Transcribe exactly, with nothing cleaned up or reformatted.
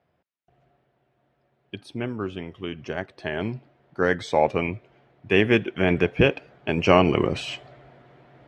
Its members include Jack Tan, Greg Salton, David Van de Pitte and John Lewis.